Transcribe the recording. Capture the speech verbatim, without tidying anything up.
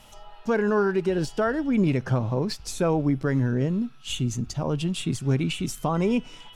But in order to get us started, we need a co-host. So we bring her in. She's intelligent. She's witty. She's funny.